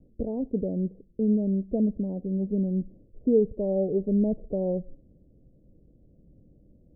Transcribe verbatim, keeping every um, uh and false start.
sprake bent in een kennismaking of in een sales call of een match call.